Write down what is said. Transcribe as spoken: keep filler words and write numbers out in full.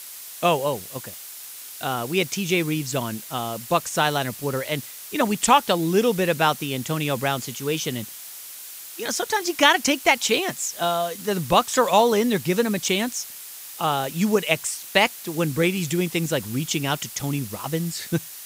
Oh, oh, okay. Uh, we had T J Reeves on, uh, Bucs sideline reporter, and, you know, we talked a little bit about the Antonio Brown situation, and, you know, sometimes you got to take that chance. Uh, the Bucs are all in. They're giving him a chance. Uh, you would expect when Brady's doing things like reaching out to Tony Robbins